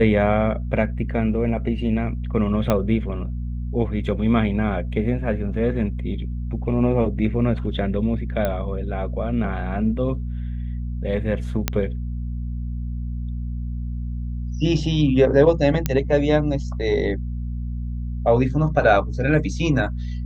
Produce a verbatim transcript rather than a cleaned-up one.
veía practicando en la piscina con unos audífonos. Uf, y yo me imaginaba qué sensación se debe sentir tú con unos audífonos escuchando música debajo del agua, nadando. Debe ser súper. Sí, sí, yo luego también me enteré que habían este, audífonos para usar en la piscina.